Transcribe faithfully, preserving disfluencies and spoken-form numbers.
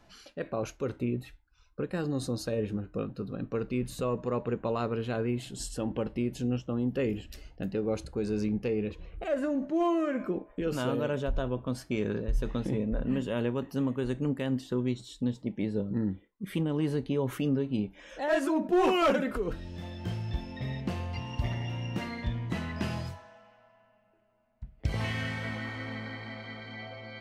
É pá, os partidos, por acaso não são sérios, mas pronto, tudo bem. Partidos, só a própria palavra já diz, se são partidos não estão inteiros. Portanto, eu gosto de coisas inteiras. És um porco! Eu não, sei. Agora já estava a conseguir, essa eu conseguia. Mas olha, vou-te dizer uma coisa que nunca antes ouviste neste episódio. Hum. E finaliza aqui ao fim daqui. És um porco!